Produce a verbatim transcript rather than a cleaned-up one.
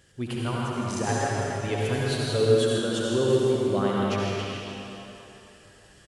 We cannot exaggerate the offense of those who most willfully rely on church.